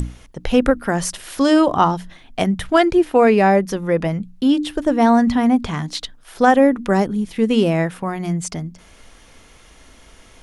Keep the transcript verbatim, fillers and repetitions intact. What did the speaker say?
The paper crust flew off, and twenty-four yards of ribbon, each with a valentine attached, fluttered brightly through the air for an instant.